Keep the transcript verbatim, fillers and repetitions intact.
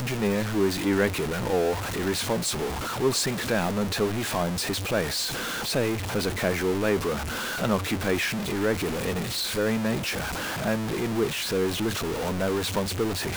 engineer who is irregular or irresponsible will sink down until he finds his place, say as a casual labourer, an occupation irregular in its very nature, and in which there is little or no responsibility.